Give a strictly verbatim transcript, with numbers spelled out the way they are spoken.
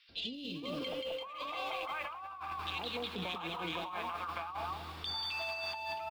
Ooh. I'd like to buy another valve.